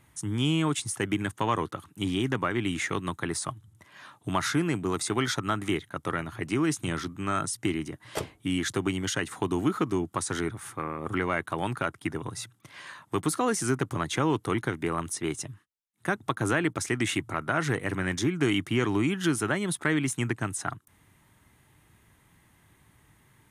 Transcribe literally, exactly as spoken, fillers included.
не очень стабильна в поворотах, и ей добавили еще одно колесо. У машины была всего лишь одна дверь, которая находилась неожиданно спереди. И чтобы не мешать входу-выходу пассажиров, рулевая колонка откидывалась. Выпускалась из этого поначалу только в белом цвете. Как показали последующие продажи, Эрменеджильдо и Пьер Луиджи с заданием справились не до конца.